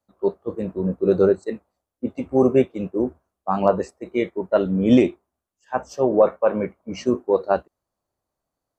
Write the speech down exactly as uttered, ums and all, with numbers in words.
তথ্য কিন্তু উনি তুলে ধরেছেন। ইতিপূর্বে কিন্তু বাংলাদেশ থেকে টোটাল মিলে সাতশো ওয়ার্ক পারমিট ইস্যুর কথা